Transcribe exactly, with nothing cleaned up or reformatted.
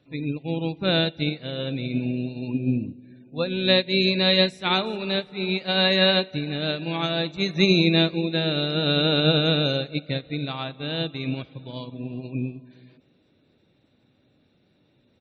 في الغرفات آمنون والذين يسعون في آياتنا معاجزين أولئك في العذاب محضرون